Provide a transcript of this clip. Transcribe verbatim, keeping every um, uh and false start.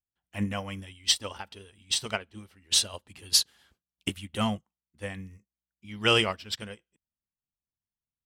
and knowing that you still have to, you still got to do it for yourself, because if you don't, then you really are just going to,